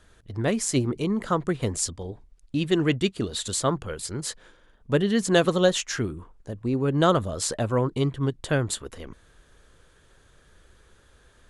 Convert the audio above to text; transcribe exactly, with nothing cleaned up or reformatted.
It may seem incomprehensible, even ridiculous to some persons, but it is nevertheless true that we were none of us ever on intimate terms with him.